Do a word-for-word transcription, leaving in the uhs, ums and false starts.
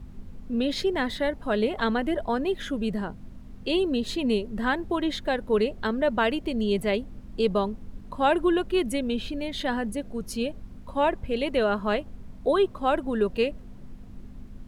machine আসার ফলে আমাদের অনেক সুবিধা, এই মেশিনে ধান পরিষ্কার করে আমরা বাড়িতে নিয়ে যাই এবং খড়গুলোকে যে মেশিনের সাহায্যে কুচিয়ে খড় ফেলে দেওয়া হয়, ওই খড়গুলোকে